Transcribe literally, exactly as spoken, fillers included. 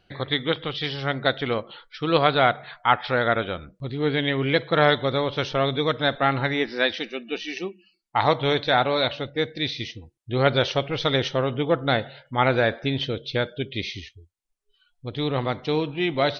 ক্ষতিগ্রস্ত শিশুর সংখ্যা ছিল ষোলো হাজার আটশো এগারো জন। প্রতিবেদনে উল্লেখ করা হয়, গত বছর সড়ক দুর্ঘটনায় প্রাণ হারিয়েছে চারশো চোদ্দ শিশু, আহত হয়েছে আরও একশো তেত্রিশ শিশু। দু হাজার সতেরো সালে সড়ক দুর্ঘটনায় মারা যায় তিনশো ছিয়াত্তরটি শিশু। মতিউর রহমান চৌধুরী, ভয়েস